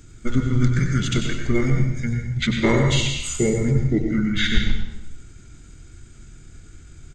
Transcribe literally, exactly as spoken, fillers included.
The community has the decline in Japan's farming population.